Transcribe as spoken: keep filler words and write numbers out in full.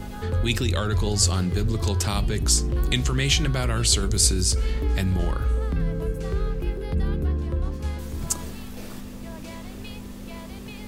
weekly articles on biblical topics, information about our services, and more.